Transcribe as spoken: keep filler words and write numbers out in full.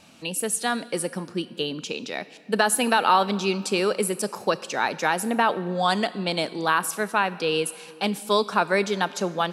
system is a complete game changer. The best thing about Olive and June too is it's a quick dry. Dries in about one minute, lasts for five days, and full coverage in up to one